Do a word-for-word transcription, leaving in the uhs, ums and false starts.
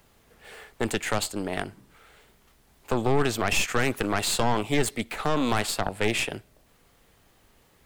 than to trust in man. The Lord is my strength and my song. He has become my salvation.